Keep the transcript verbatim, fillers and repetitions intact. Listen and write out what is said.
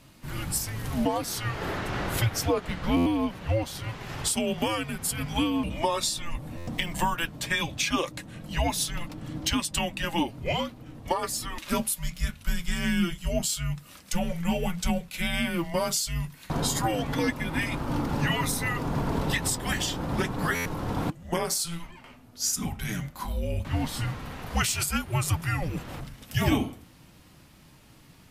Good seeing my suit fits like a glove. Your suit, soul mine, it's in love. My suit, inverted tail chuck. Your suit, just don't give a what? My suit helps me get big air. Your suit, don't know and don't care. My suit, strong like an eight. Your suit, get squished like grape. My suit, so damn cool. Your suit, wishes it was a mule. Yo,